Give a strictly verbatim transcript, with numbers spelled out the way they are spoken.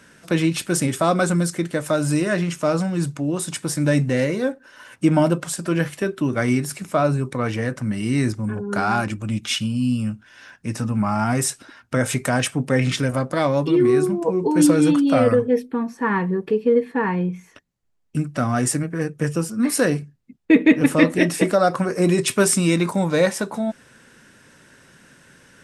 Pra gente, tipo assim, ele fala mais ou menos o que ele quer fazer, a gente faz um esboço, tipo assim, da ideia e manda pro setor de arquitetura. Aí eles que fazem o projeto mesmo, no Hum. C A D, bonitinho e tudo mais, pra ficar, tipo, pra gente levar pra obra E mesmo, o, pro o pessoal engenheiro executar. responsável, o que que ele faz? Então, aí você me per- perguntou, assim, não sei. Eu falo que ele fica lá, conver- ele, tipo assim, ele conversa com